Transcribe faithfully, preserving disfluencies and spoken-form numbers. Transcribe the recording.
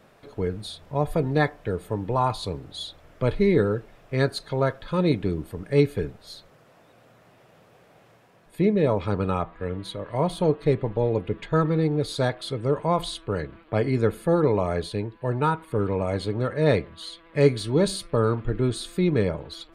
liquids, often nectar from blossoms, but here ants collect honeydew from aphids. Female hymenopterans are also capable of determining the sex of their offspring by either fertilizing or not fertilizing their eggs. Eggs with sperm produce females,